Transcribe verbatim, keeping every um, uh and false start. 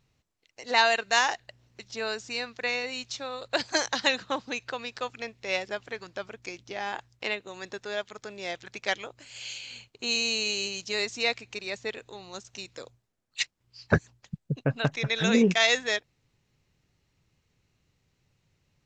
La verdad, yo siempre he dicho algo muy cómico frente a esa pregunta porque ya en algún momento tuve la oportunidad de platicarlo y yo decía que quería ser un mosquito. No tiene lógica de ser.